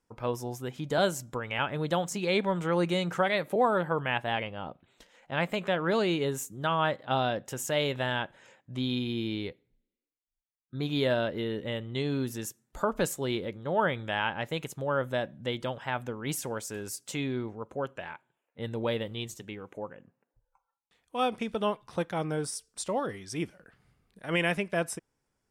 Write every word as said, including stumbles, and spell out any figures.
proposals that he does bring out, and we don't see Abrams really getting credit for her math adding up. And I think that really is not uh, to say that the media is, and news is purposely ignoring that. I think it's more of that they don't have the resources to report that in the way that needs to be reported. Well, people don't click on those stories either. I mean, I think that's